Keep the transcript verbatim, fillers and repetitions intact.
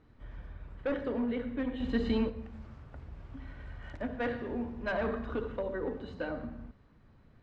Vechten om lichtpuntjes te zien en vechten om na elke terugval weer op te staan.